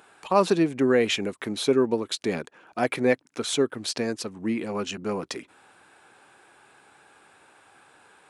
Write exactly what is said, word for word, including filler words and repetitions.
Positive duration of considerable extent. I connect the circumstance of re-eligibility.